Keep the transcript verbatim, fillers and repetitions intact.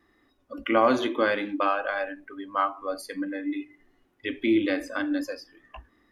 A clause requiring bar iron to be marked was similarly repealed as unnecessary.